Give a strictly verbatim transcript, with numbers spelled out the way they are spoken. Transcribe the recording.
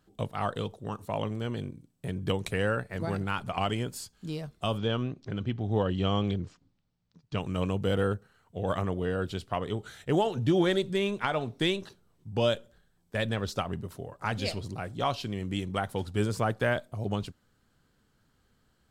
of our ilk weren't following them and, and don't care, and right. we're not the audience yeah. of them. And the people who are young and don't know no better or unaware, just probably, it, it won't do anything, I don't think, but that never stopped me before. I just yeah. was like, y'all shouldn't even be in black folks' business like that. A whole bunch of